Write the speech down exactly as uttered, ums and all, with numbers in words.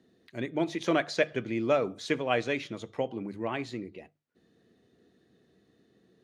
And it, once it's unacceptably low, civilization has a problem with rising again.